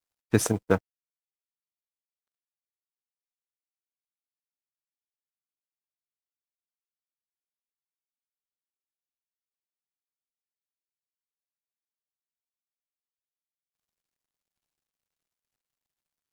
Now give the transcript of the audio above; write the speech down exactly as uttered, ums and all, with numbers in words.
Kesinlikle.